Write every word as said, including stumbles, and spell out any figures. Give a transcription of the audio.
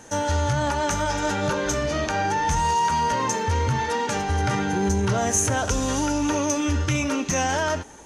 Puasa